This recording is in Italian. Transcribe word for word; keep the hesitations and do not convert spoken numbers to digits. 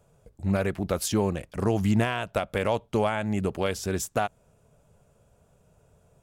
una reputazione rovinata per otto anni dopo essere stato